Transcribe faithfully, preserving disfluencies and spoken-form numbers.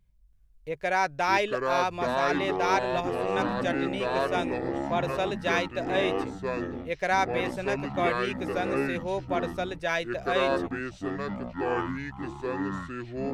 एकरा दालि आ मसालेदार लहसुनक चटनीक सङ्ग परसल जाइत अछि, एकरा बेसनक कढ़ीक सङ्ग सेहो परसल जाइत अछि।